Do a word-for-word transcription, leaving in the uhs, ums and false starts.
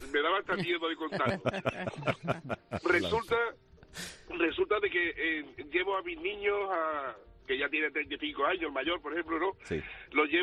me daba hasta miedo de contarlo. Resulta, resulta de que eh, llevo a mis niños, a, que ya tiene treinta y cinco años, el mayor, por ejemplo, ¿no? Sí. Los llevo